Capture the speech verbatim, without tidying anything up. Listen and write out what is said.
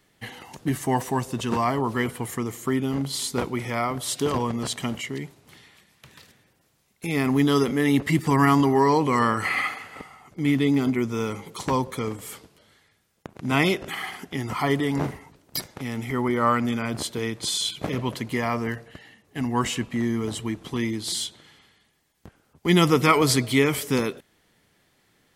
before fourth of July. We're grateful for the freedoms that we have still in this country. And we know that many people around the world are meeting under the cloak of night and hiding. And here we are in the United States, able to gather and worship you as we please. We know that that was a gift that